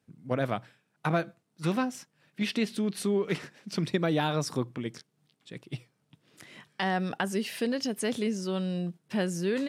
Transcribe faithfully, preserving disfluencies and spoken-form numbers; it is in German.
whatever. Aber sowas? Wie stehst du zu, zum Thema Jahresrückblick, Jackie? Ähm, also ich finde tatsächlich so einen persönlichen